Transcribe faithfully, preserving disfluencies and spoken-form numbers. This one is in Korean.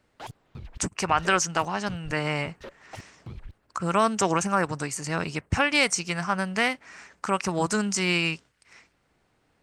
좋게 만들어준다고 하셨는데, 그런 쪽으로 생각해 본 적 있으세요? 이게 편리해지기는 하는데, 그렇게 뭐든지